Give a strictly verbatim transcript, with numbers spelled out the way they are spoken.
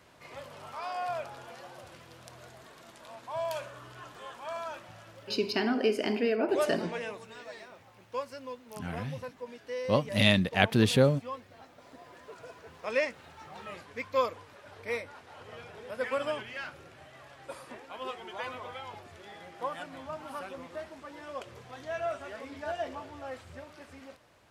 YouTube channel is Andrea Robertson. All right. Well, and after the show, Victor, ¿qué? ¿Estás de acuerdo? Vamos al comité, no volvemos. Entonces nos vamos al comité, compañeros. Compañeros, al comité, tomamos la decisión que sigue.